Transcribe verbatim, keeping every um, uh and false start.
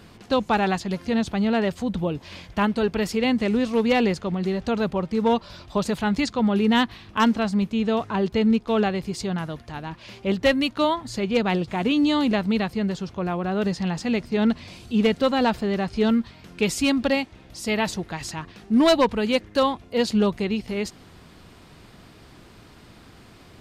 para la selección española de fútbol. Tanto el presidente Luis Rubiales como el director deportivo José Francisco Molina han transmitido al técnico la decisión adoptada. El técnico se lleva el cariño y la admiración de sus colaboradores en la selección y de toda la federación, que siempre será su casa. Nuevo proyecto es lo que dice este